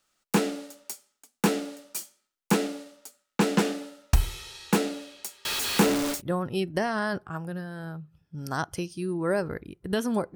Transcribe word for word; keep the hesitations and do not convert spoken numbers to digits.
Don't eat that, I'm gonna not take you wherever. It doesn't work.